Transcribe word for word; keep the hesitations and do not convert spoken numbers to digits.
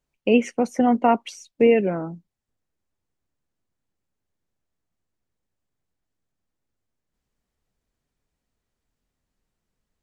É isso que você não está a perceber.